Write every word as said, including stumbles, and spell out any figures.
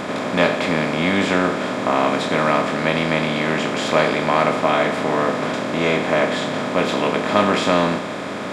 Neptune user. Um, it's been around for many, many years. It was slightly modified for the Apex, but it's a little bit cumbersome.